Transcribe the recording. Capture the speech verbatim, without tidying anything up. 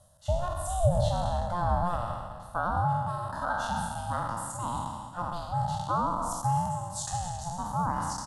Transfusion go away, following them cautiously like a snake, hoping which all springs and streams in the forest.